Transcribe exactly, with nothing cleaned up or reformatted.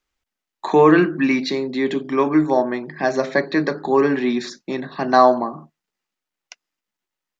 Coral bleaching due to global warming has affected the coral reefs in Hanauma.